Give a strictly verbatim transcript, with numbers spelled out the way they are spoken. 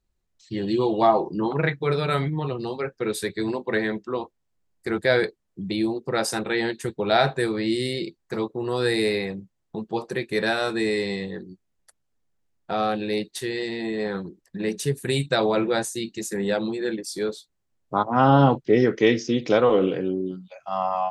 que yo digo, wow, no recuerdo ahora mismo los nombres, pero sé que uno, por ejemplo, creo que hab- vi un croissant relleno de chocolate, o vi, creo que uno de un postre que era de ah, leche, leche frita o algo así, que se veía muy delicioso. Ah, ok, ok, sí, claro, el, el,